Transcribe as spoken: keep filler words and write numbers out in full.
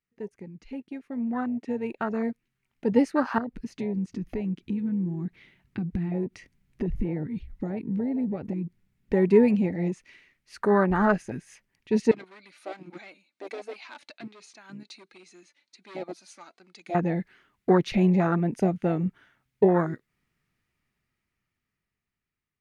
that's going to take you from one to the other. But this will help students to think even more about the theory, right? Really what they, they're doing here is score analysis, just in a really fun way, because they have to understand the two pieces to be able to slot them together or change elements of them or